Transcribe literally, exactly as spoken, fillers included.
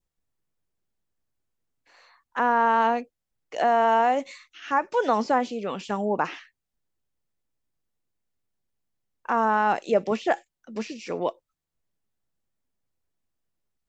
啊呃，还不能算是一种生物吧？啊、也不是，不是植物。